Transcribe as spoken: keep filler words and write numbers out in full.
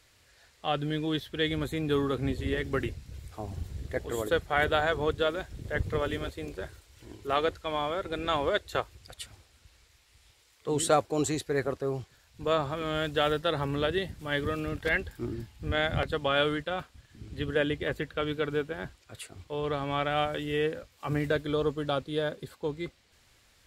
आदमी को स्प्रे की मशीन जरूर रखनी चाहिए एक बड़ी। हाँ, ट्रैक्टर वाली। उससे फ़ायदा है बहुत ज़्यादा ट्रैक्टर वाली मशीन से, लागत कम आवे और गन्ना होवे अच्छा। अच्छा, तो उससे आप कौन सी स्प्रे करते हो? ज़्यादातर हमला जी, माइक्रो न्यूट्रेंट में, अच्छा बायोवीटा, जिब्रेलिक एसिड का भी कर देते हैं। अच्छा, और हमारा ये अमीडा क्लोरोपिड आती है इफको की,